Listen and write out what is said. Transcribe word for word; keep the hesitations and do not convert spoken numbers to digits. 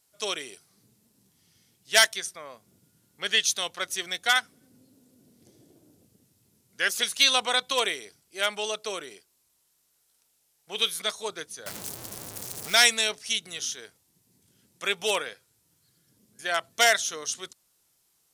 якісного медичного працівника, де в сільській лабораторії і амбулаторії будуть знаходитися найнеобхідніші прибори для першого швидкого